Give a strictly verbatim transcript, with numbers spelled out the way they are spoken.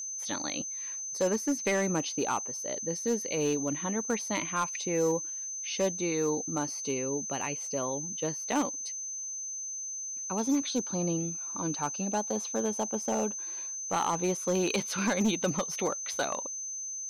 instantly. So this is very much the opposite. This is a one hundred percent have to, should do, must do, but I still just don't. I wasn't actually planning on talking about this for this episode, but obviously it's where I need the most work. So